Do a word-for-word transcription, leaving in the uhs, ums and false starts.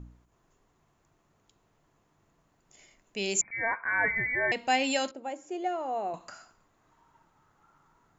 песня ай поет василек.